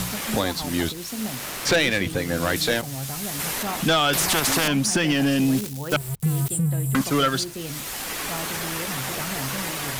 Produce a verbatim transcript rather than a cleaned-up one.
playing some music. Saying anything then, right, Sam? No, it's just him singing and to whatever.